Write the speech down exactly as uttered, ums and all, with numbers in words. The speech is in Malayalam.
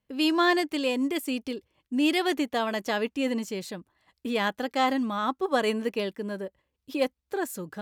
വിമാനത്തിൽ എൻറെ സീറ്റിൽ നിരവധി തവണ ചവിട്ടിയതിന് ശേഷം യാത്രക്കാരൻ മാപ്പ് പറയുന്നത് കേൾക്കുന്നത് എത്ര സുഖം.